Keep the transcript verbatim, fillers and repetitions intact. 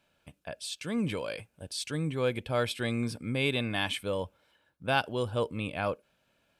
at Stringjoy. That's Stringjoy guitar strings made in Nashville. That will help me out